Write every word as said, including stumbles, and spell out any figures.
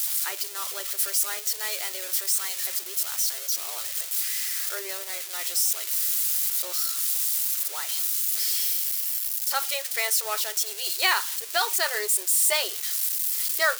I did not like the first line tonight, and they were the first line at Leeds last night as well, and I think, or the other night, and I just, like, ugh, why? Tough game for fans to watch on T V. Yeah, the belt setter is insane. There are